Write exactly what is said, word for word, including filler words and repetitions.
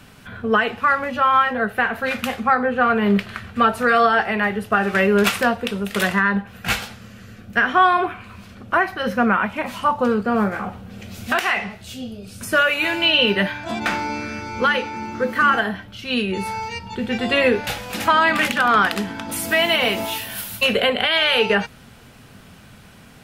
light Parmesan or fat-free Parmesan and mozzarella, and I just buy the regular stuff because that's what I had at home. I spit this gum out. I can't talk with this gum in my mouth. Okay, cheese. So you need light ricotta cheese, do do do do, Parmesan, spinach, need an egg,